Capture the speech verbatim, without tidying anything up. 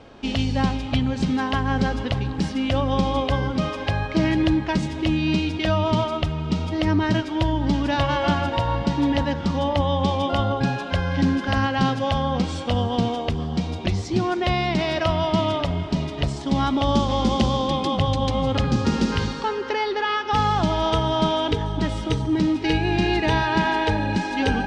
Y no es nada de ficción que en un castillo de amargura me dejó en un calabozo prisionero de su amor. Contra el dragón de sus mentiras